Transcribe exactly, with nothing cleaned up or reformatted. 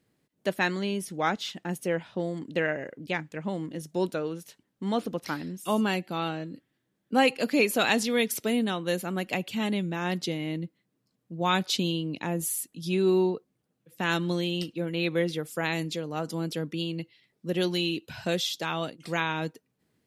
The families watch as their home, their, yeah, their home is bulldozed multiple times. Oh my God. Like, okay, so as you were explaining all this, I'm like, I can't imagine watching as you, family, your neighbors, your friends, your loved ones are being literally pushed out, grabbed,